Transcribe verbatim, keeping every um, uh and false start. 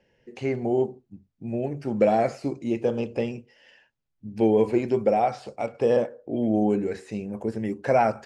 queimou muito o braço e também tem. Boa, veio do braço até o olho, assim, uma coisa meio crato.